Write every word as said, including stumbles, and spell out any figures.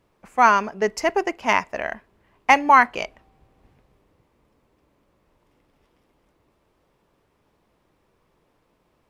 from the tip of the catheter and mark it.